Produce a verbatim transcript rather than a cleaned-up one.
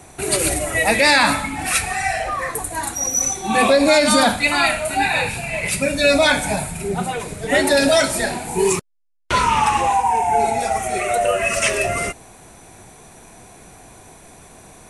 Acá. Independencia. Frente de marcha. Frente de marcha.